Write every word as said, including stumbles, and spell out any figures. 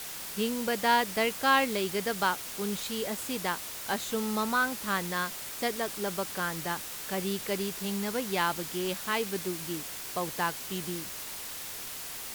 ꯍꯤꯡꯕꯗ ꯗꯔꯀꯥꯔ ꯂꯩꯒꯗꯕ ꯄꯨꯟꯁꯤ ꯑꯁꯤꯗ ꯑꯁꯨꯝ ꯃꯃꯥꯡ ꯊꯥꯅ ꯆꯠꯂꯛꯂꯕꯀꯥꯟꯗ ꯀꯔꯤ ꯀꯔꯤ ꯊꯦꯡꯅꯕ ꯌꯥꯕꯒꯦ ꯍꯥꯏꯕꯗꯨꯒꯤ ꯄꯥꯎꯇꯥꯛ ꯄꯤꯕꯤ꯫